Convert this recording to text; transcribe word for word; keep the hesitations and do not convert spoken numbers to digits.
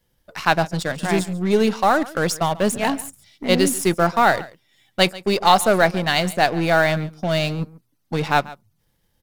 have health insurance, which right. is really hard for a small business. Yeah. It is super hard. Like, we also recognize that we are employing, we have